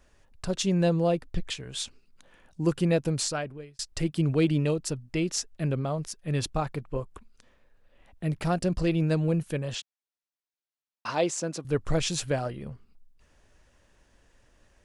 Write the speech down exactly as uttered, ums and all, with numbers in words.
touching them like pictures, looking at them sideways, taking weighty notes of dates and amounts in his pocketbook, and contemplating them when finished, a high sense of their precious value.